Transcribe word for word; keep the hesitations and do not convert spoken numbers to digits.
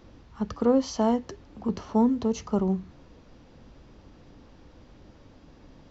открой сайт гудфон точка ру